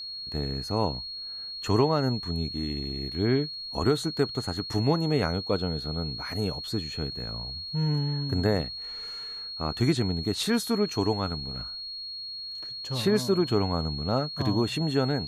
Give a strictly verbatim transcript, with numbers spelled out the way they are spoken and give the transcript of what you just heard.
대해서 조롱하는 분위기를 어렸을 때부터 사실 부모님의 양육 과정에서는 많이 없애주셔야 돼요. 음. 근데 아, 되게 재밌는 게 실수를 조롱하는 문화. 그쵸. 실수를 조롱하는 문화 그리고 어. 심지어는